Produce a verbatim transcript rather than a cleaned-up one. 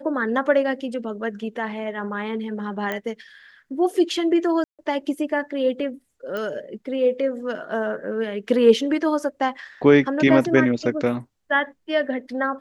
को मानना पड़ेगा कि जो भगवत गीता है, रामायण है, महाभारत है, वो फिक्शन भी तो हो सकता है, किसी का क्रिएटिव क्रिएटिव क्रिएशन भी तो हो सकता है। कोई हम लोग कीमत कैसे पे नहीं हो मानेंगे वो सकता। सत्य घटना